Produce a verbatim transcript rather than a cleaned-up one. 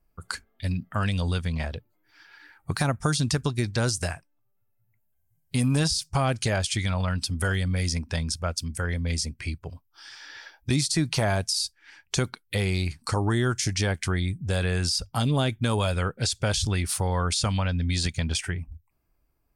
work and earning a living at it. What kind of person typically does that? In this podcast, you're going to learn some very amazing things about some very amazing people. These two cats took a career trajectory that is unlike no other, especially for someone in the music industry.